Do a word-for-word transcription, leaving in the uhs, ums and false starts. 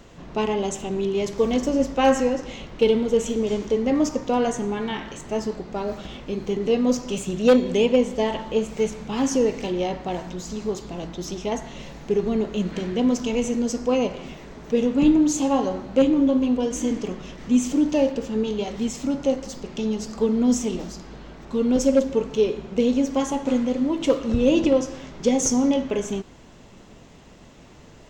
para las familias. Con estos espacios queremos decir, mira, entendemos que toda la semana estás ocupado, entendemos que si bien debes dar este espacio de calidad para tus hijos, para tus hijas, pero bueno, entendemos que a veces no se puede, pero ven un sábado, ven un domingo al centro, disfruta de tu familia, disfruta de tus pequeños, conócelos, conócelos porque de ellos vas a aprender mucho y ellos ya son el presente.